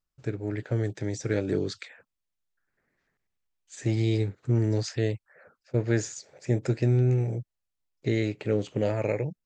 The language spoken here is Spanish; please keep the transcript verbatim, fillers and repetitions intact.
compartir públicamente mi historial de búsqueda. Sí, no sé. O sea, pues siento que, n- que, que no busco nada raro.